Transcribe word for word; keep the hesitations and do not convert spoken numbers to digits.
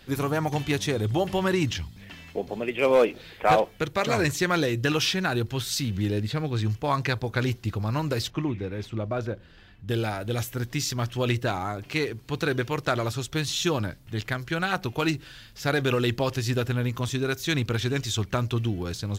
Ritroviamo con piacere, buon pomeriggio. Buon pomeriggio a voi, ciao. Per, per parlare ciao. insieme a lei dello scenario possibile, diciamo così, un po' anche apocalittico, ma non da escludere sulla base della, della strettissima attualità, che potrebbe portare alla sospensione del campionato. Quali sarebbero le ipotesi da tenere in considerazione? I precedenti soltanto due, se non